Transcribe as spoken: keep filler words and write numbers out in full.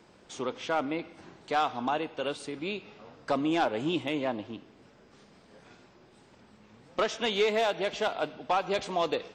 सुरक्षा में क्या हमारे तरफ से भी कमियां रही हैं या नहीं। प्रश्न ये है अध्यक्ष उपाध्यक्ष महोदय,